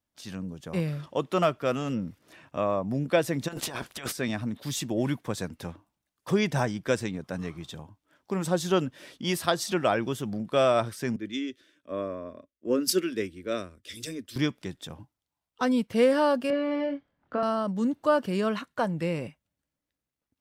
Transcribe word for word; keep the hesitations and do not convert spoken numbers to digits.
지는 거죠. 예. 어떤 학과는 어, 문과생 전체 합격성의 한 구십오, 육 퍼센트 거의 다 이과생이었다는 얘기죠. 그럼 사실은 이 사실을 알고서 문과 학생들이 어, 원서를 내기가 굉장히 두렵겠죠. 아니 대학에가 문과 계열 학과인데